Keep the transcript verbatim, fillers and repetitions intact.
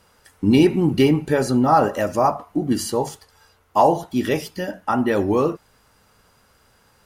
Neben dem Personal erwarb Ubisoft auch die Rechte an der World